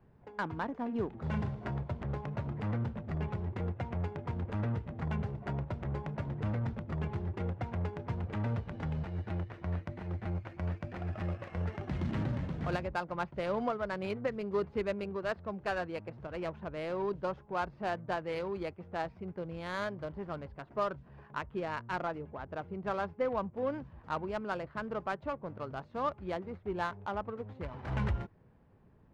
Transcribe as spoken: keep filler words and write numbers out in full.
amb Marc Galiuc. Hola, què tal, com esteu? Molt bona nit, benvinguts i benvingudes com cada dia a aquesta hora, ja ho sabeu, dos quarts de deu i aquesta sintonia doncs és el Més que Esport, aquí a, a Ràdio quatre. Fins a les deu en punt, avui amb l'Alejandro Pacho al control de so i el Lluís Vilà a la producció.